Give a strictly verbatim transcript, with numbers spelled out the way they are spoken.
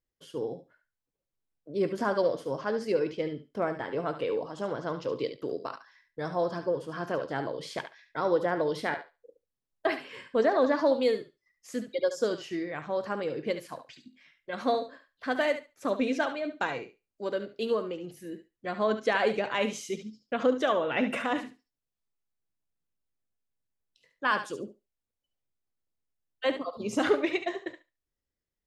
说，也不是他跟我说，他就是有一天突然打电话给我，好像晚上九点多吧，然后他跟我说他在我家楼下，然后我家楼下，我家楼下后面是别的社区，然后他们有一片草皮，然后他在草皮上面摆我的英文名字，然后加一个爱心，然后叫我来看蜡烛在草皮上面。